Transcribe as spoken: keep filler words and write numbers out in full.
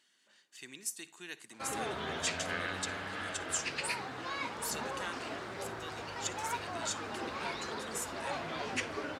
Feminist ve queer akademisyenlerin açıkçalarıyla cevaplamaya çalışıyoruz. Bu sırada kendi aramızda dalı ücret hizmet değişimi iki bin on dört yılında